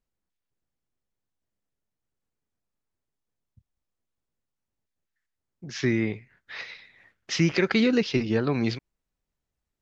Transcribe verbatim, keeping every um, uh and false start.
Sí, sí, creo que yo elegiría lo mismo.